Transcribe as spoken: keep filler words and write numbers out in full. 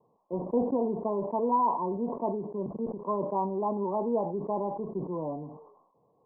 Espezialista bezala aldizkari zientifikoetan lan ugari argitaratu zituen.